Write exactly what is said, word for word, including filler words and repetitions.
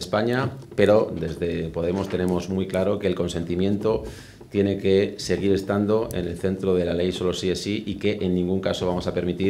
España, pero desde Podemos tenemos muy claro que el consentimiento tiene que seguir estando en el centro de la ley solo sí es sí y que en ningún caso vamos a permitir